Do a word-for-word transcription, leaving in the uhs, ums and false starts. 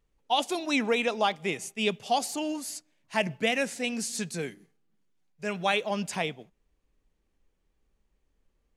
Often we read it like this: the apostles had better things to do than wait on table.